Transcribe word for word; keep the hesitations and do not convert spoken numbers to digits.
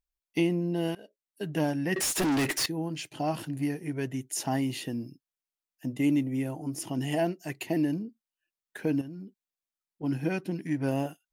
In äh, der letzten Lektion sprachen wir über die Zeichen, in denen wir unseren Herrn erkennen können und hörten über